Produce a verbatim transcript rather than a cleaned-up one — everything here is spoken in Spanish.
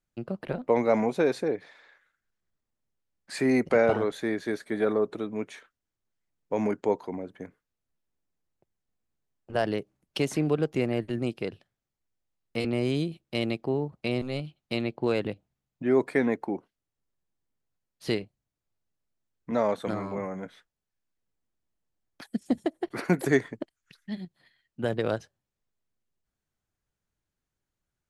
Cinco, creo. Pongamos ese. Sí, Epa. perro, sí, sí, es que ya lo otro es mucho. O muy poco, más bien. Dale. ¿Qué símbolo tiene el níquel? N I, N Q, N, N Q L. Yo digo que N Q. Sí, No, somos no. huevones. Sí. Dale, vas.